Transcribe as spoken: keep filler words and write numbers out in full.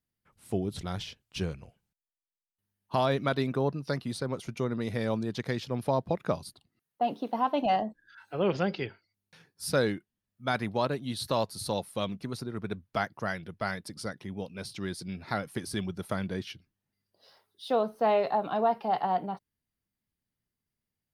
forward slash journal. Hi, Maddie and Gordon. Thank you so much for joining me here on the Education on Fire podcast. Thank you for having us. Hello, thank you. So, Maddie, why don't you start us off? Um, give us a little bit of background about exactly what Nesta is and how it fits in with the foundation. Sure. So um, I work at uh, Nesta